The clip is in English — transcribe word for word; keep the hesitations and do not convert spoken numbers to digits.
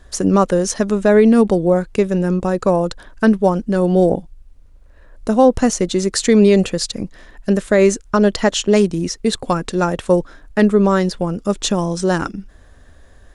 and mothers have a very noble work given them by God and want no more. The whole passage is extremely interesting, and the phrase unattached ladies is quite delightful and reminds one of Charles Lamb.